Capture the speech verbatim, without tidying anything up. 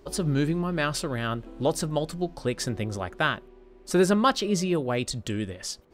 lots of moving my mouse around, lots of multiple clicks and things like that. So there's a much easier way to do this.